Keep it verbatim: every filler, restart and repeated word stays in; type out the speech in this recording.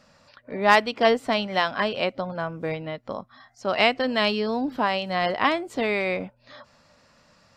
Radical sign lang ay etong number na to. So, eto na yung final answer.